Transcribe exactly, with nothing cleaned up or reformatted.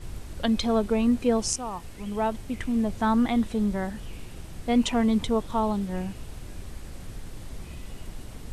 until a grain feels soft when rubbed between the thumb and finger. Then turn into a colander.